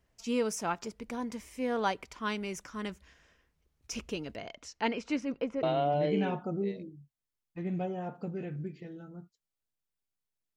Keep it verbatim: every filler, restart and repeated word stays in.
year or so, I've just begun to feel like time is kind of ticking a bit, and it's just it's a, लेकिन भाई आप कभी लेकिन भाई आप कभी रग्बी खेलना मत